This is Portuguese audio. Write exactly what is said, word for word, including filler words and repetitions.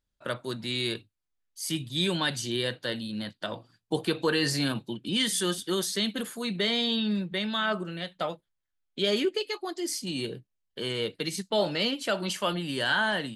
para poder seguir uma dieta ali, né, tal. Porque, por exemplo, isso eu, eu sempre fui bem, bem magro, né, tal. E aí o que que acontecia? É, principalmente alguns familiares